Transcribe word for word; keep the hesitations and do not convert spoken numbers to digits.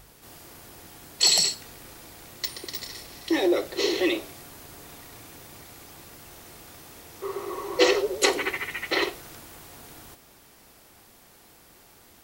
Yeah, look, Trini.